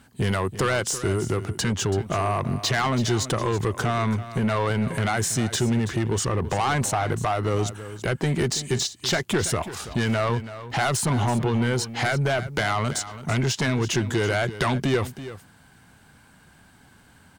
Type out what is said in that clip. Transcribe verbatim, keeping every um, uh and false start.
you know, threats, the, the potential um, challenges to overcome, you know, and, and I see too many people sort of blindsided by those. I think it's it's check yourself, you know, have some humbleness, have that balance, understand what you're good at, don't be a